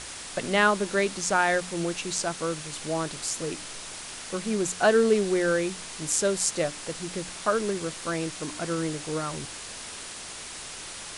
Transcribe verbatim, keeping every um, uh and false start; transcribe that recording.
But now the great desire from which he suffered was want of sleep, for he was utterly weary and so stiff that he could hardly refrain from uttering a groan.